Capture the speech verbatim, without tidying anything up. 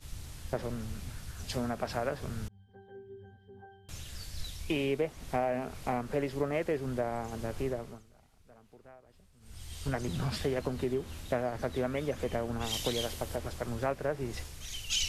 Són, són una passada. Són... I bé, en Fèlix Brunet és un d'aquí, de, de, de l'Empordà, vaja, un amic nostre, ja com qui diu, que efectivament ja ha fet alguna colla d'espectacles per nosaltres i